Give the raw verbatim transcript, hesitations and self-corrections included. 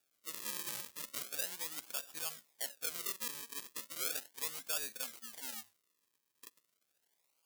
Es un tren de ilustración obtenido por un dispositivo electrónica de transmisión.